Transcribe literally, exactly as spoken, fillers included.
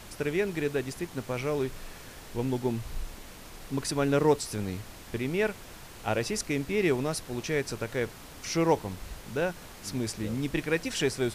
Австро-Венгрия, да, действительно, пожалуй, во многом максимально родственный пример. А Российская империя у нас получается такая в широком, да, смысле, не прекратившая свою